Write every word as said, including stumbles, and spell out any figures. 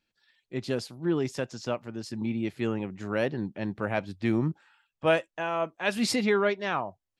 it just really sets us up for this immediate feeling of dread and, and perhaps doom. But uh, as we sit here right now,